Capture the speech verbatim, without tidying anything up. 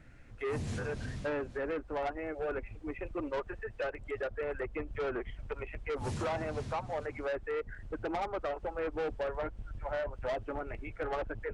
Case ज़ेर इल्तवा हैं, वो इलेक्शन कमीशन को नोटिस जारी किए जाते हैं, लेकिन जो इलेक्शन कमीशन के वकला हैं वो कम होने की वजह से तमाम अदालतों में वो बर वक्त जो है जवाब जमा नहीं करवा सकते।